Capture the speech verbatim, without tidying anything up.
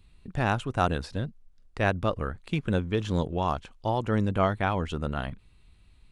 It passed without incident, Dad Butler keeping a vigilant watch all during the dark hours of the night.